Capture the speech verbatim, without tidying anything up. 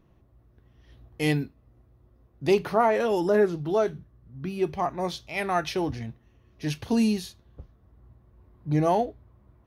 And they cry, oh, let his blood be upon us and our children. Just please, you know,